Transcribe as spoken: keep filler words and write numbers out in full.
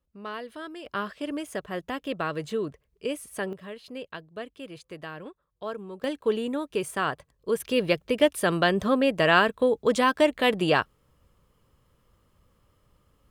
मालवा में आख़िर में सफलता के बावजूद, इस संघर्ष ने अकबर के रिश्तेदारों और मुगल कुलीनों के साथ उसके व्यक्तिगत संबंधों में दरार को उजागर कर दिया।